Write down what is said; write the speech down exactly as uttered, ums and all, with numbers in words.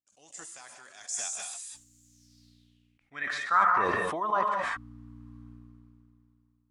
Ultrafactor X F. When extracted, four life...